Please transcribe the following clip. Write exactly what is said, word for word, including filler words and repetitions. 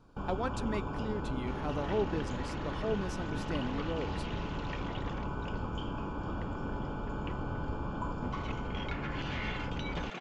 I want to make clear to you how the whole business, the whole misunderstanding arose.